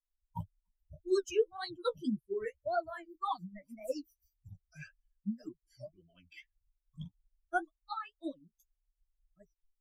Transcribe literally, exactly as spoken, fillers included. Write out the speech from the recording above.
Would you mind looking for it while I'm gone, Nate? Uh, no problem, Oink. Um, I, Oink, I